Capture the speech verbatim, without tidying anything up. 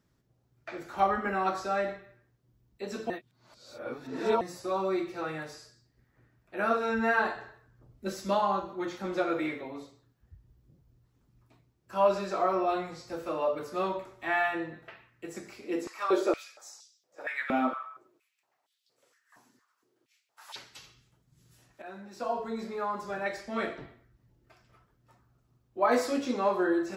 With carbon monoxide, it's a point of slowly killing us. And other than that, the smog which comes out of vehicles causes our lungs to fill up with smoke, and it's a it's a killer substance to think about. And this all brings me on to my next point. Why switching over to